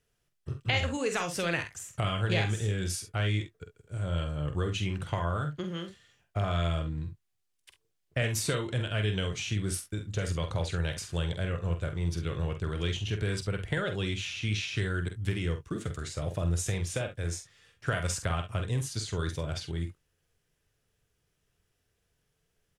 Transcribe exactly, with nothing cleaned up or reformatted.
And who is also an ex. Uh, her yes. name is I uh, Rogine Carr. Mm-hmm. Um, and so, and I didn't know she was, Jezebel calls her an ex-fling. I don't know what that means. I don't know what their relationship is. But apparently she shared video proof of herself on the same set as Travis Scott on Insta Stories last week.